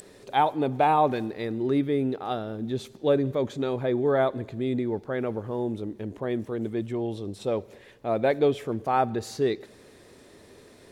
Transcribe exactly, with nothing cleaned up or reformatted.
out and about and, and leaving, uh, just letting folks know, hey, we're out in the community, we're praying over homes and, and praying for individuals. And so uh, that goes from five to six.